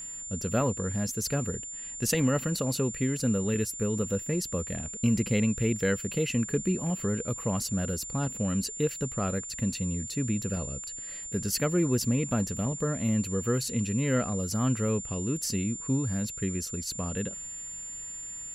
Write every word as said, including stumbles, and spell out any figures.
a developer has discovered. The same reference also appears in the latest build of the Facebook app, indicating paid verification could be offered across Meta's platforms if the product continued to be developed. The discovery was made by developer and reverse engineer Alessandro Paluzzi, who has previously spotted